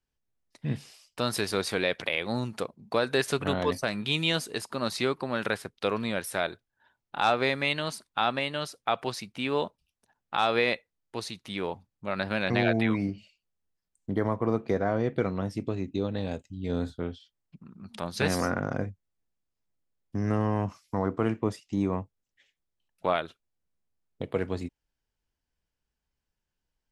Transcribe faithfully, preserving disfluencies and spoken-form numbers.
Mm, Entonces, socio, le pregunto, ¿cuál de estos grupos Hágale. sanguíneos es conocido como el receptor universal? A B menos, A menos, A positivo, A B positivo. Bueno, no es menos, es negativo. Uy, yo me acuerdo que era B, pero no sé si positivo o negativo. Eso es. Ay, Entonces, madre. No, me voy por el positivo. ¿cuál? Voy por el positivo.